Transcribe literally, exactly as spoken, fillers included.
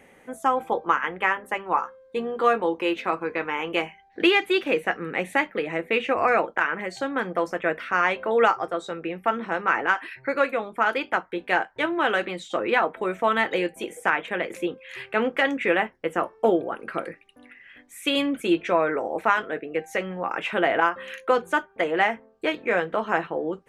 修復晚間精華，應該冇記錯佢嘅名嘅。呢一支其實唔 exactly 係 facial oil， 但係詢問度實在太高啦，我就順便分享埋啦。佢個用法有啲特別㗎，因為裏邊水油配方咧，你要擠晒出嚟先，咁跟住咧你就熬勻佢，先至再攞翻裏邊嘅精華出嚟啦。個質地咧一樣都係好